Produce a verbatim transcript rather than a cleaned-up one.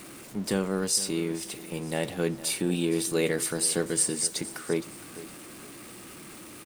Dover received a knighthood two years later for services to Great